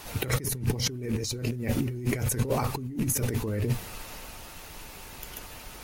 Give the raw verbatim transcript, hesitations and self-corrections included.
Etorkizun posible desberdinak irudikatzeko akuilu izateko ere.